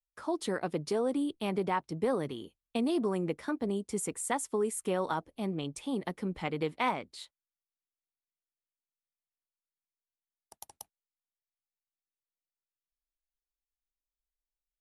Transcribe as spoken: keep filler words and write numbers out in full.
culture of agility and adaptability, enabling the company to successfully scale up and maintain a competitive edge.